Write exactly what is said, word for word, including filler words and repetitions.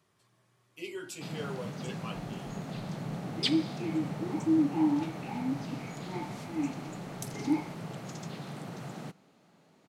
Eager to hear what it might be.